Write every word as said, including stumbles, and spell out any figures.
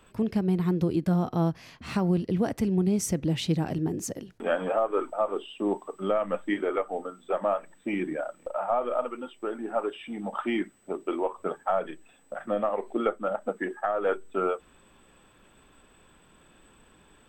يكون كمان عنده إضاءة، حول الوقت المناسب لشراء المنزل. يعني هذا هذا السوق لا مثيل له من زمان كثير. يعني هذا أنا بالنسبة لي هذا الشيء مخيف بالوقت الحالي. احنا نعرف كلنا احنا في حالة